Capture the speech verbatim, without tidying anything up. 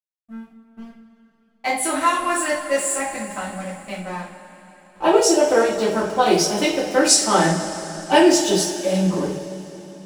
And so how was it this second time when it came back? I was in a very different place. I think the first time, I was just angry.